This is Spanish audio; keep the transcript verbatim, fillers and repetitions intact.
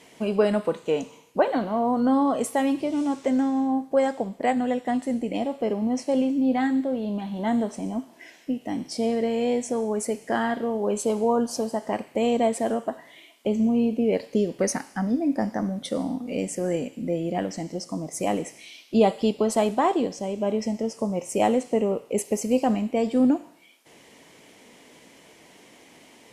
muy bueno porque, bueno, no, no, está bien que uno no, te, no pueda comprar, no le alcance el dinero, pero uno es feliz mirando y imaginándose, ¿no? Y tan chévere eso, o ese carro, o ese bolso, esa cartera, esa ropa. Es muy divertido, pues a, a mí me encanta mucho eso de, de ir a los centros comerciales. Y aquí pues hay varios, hay varios centros comerciales, pero específicamente hay uno